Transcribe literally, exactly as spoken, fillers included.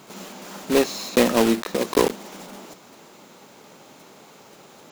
less than a week ago.